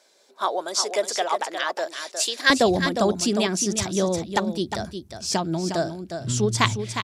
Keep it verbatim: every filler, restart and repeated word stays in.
好，我们是跟这个老板拿的，其他的我们都尽量是采用当地的小农的蔬菜。